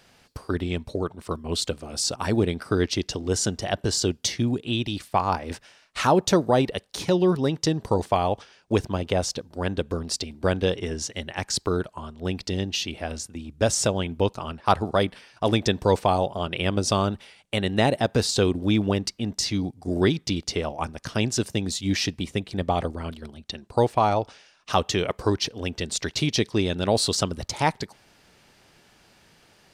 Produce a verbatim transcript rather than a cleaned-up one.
pretty important for most of us. I would encourage you to listen to episode two eighty-five, How to Write a Killer LinkedIn Profile, with my guest, Brenda Bernstein. Brenda is an expert on LinkedIn. She has the best-selling book on how to write a LinkedIn profile on Amazon. And in that episode, we went into great detail on the kinds of things you should be thinking about around your LinkedIn profile, how to approach LinkedIn strategically, and then also some of the tactical